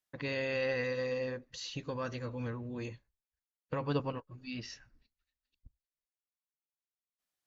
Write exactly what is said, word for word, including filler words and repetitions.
che è psicopatica come lui, però poi dopo non l'ho vista.